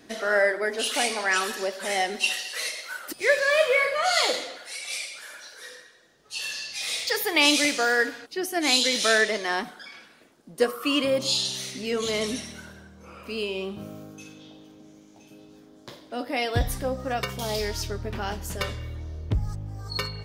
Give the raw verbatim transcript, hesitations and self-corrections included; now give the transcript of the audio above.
Bird, we're just playing around with him. You're good, you're good. Just an angry bird. Just an angry bird and a defeated human being. Okay, let's go put up flyers for Picasso.